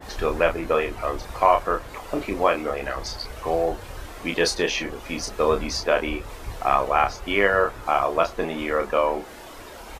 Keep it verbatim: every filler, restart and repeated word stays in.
to eleven billion pounds of copper, twenty-one million ounces of gold. We just issued a feasibility study uh, last year, uh, less than a year ago,